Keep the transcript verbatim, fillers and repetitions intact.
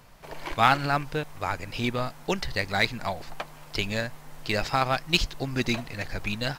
Warnlampe, Wagenheber und dergleichen auf. Dinge, die der Fahrer nicht unbedingt in der Kabine